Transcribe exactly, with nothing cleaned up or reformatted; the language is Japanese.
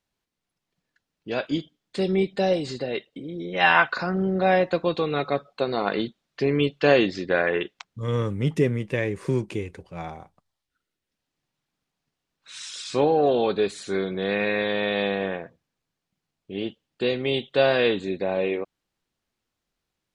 いや、行ってみたい時代。いやー、考えたことなかったな。行ってみたい時代。うん、見てみたい風景とか。そうですね。行ってみたい時代は、